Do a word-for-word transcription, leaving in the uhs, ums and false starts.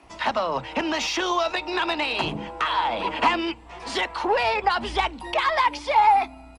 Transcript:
Pebble in the shoe of ignominy. I am the Queen of the Galaxy!